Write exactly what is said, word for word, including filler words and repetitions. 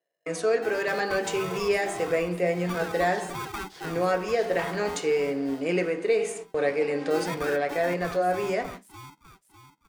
Comenzó el programa Noche y Día hace veinte años atrás. No había trasnoche en L B tres, por aquel entonces no era la cadena todavía.